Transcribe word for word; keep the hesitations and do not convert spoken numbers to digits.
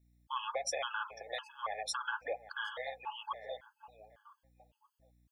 Các sẽ thực hiện để làm sao được.